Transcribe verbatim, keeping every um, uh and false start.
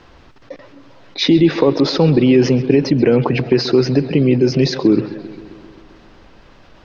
Tire fotos sombrias em preto e branco de pessoas deprimidas no escuro.